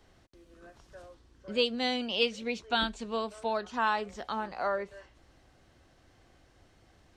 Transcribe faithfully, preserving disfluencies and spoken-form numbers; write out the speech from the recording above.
The moon is responsible for tides on Earth.